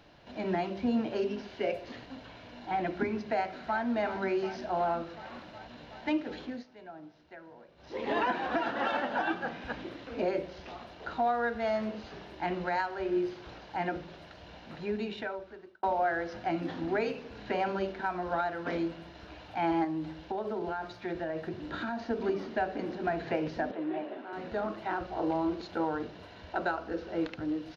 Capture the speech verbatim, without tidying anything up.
in nineteen eighty-six, and it brings back fond memories of, think of Houston on steroids. It's car events and rallies and a beauty show for the cars and great family camaraderie and all the lobster that I could possibly stuff into my face up in Maine. I don't have a long story about this apron. It's